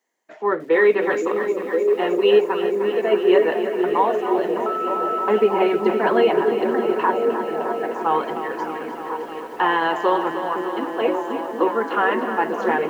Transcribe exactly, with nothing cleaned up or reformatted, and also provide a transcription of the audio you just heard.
for very different sources, and we have this neat idea that the molecules are behave differently and have different capacities than soil and air. Uh, soils are formed in place over time by the surrounding